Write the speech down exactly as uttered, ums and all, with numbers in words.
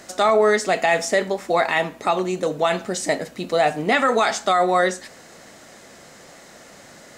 Star Wars, like I've said before, I'm probably the one percent of people that have never watched Star Wars.